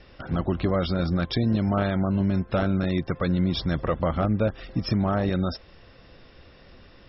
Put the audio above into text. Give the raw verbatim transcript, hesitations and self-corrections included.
Наколькі важнае значэнне мае манументальная і тапанімічная прапаганда і ці мае яна